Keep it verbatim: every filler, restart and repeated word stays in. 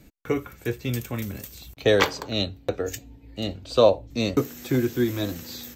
Cook fifteen to twenty minutes. Carrots in, pepper in, salt in. Cook two to three minutes.